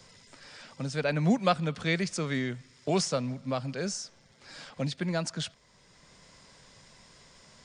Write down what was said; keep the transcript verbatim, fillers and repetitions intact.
Und es wird eine mutmachende Predigt, so wie Ostern mutmachend ist. Und ich bin ganz gespannt.